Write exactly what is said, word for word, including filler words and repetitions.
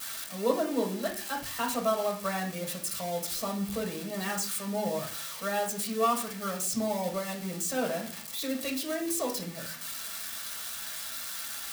A woman will lick up half a bottle of brandy if it's called plum pudding and ask for more, whereas if you offered her a small brandy and soda, she would think you were insulting her.